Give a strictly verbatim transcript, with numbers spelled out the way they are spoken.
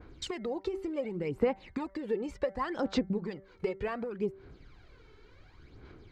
ve doğu kesimlerinde ise gökyüzü nispeten açık bugün. Deprem bölgesi